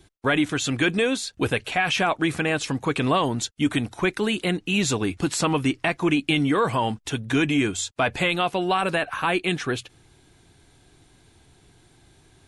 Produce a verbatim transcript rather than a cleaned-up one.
Ready for some good news? With a cash-out refinance from Quicken Loans, you can quickly and easily put some of the equity in your home to good use by paying off a lot of that high-interest